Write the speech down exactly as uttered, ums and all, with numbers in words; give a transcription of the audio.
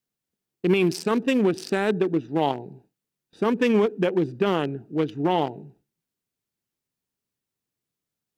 It means something was said that was wrong. Something that was done was wrong.